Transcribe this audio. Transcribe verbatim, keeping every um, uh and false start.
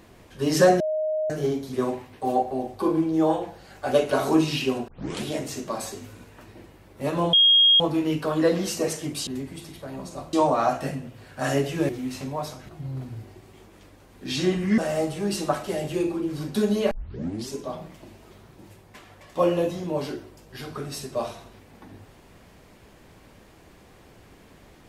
Des années qu'il est en, en, en communion avec la religion. Rien ne s'est passé. Et à un moment donné, quand il a lu cette inscription, j'ai vécu cette expérience-là, à Athènes, un Dieu a dit, c'est moi ça. Mm. J'ai lu un Dieu, il s'est marqué un Dieu inconnu. Vous donnez à... Je ne sais pas. Paul l'a dit, moi je ne connaissais pas.